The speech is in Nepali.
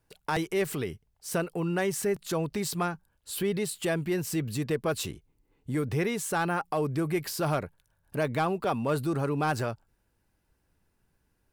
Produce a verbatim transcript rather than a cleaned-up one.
आइएफले सन् उन्नाइस सय चौँतिसमा स्विडिस च्याम्पियनसिप जितेपछि यो धेरै साना औद्योगिक सहर र गाउँका मजदुरहरूमाझ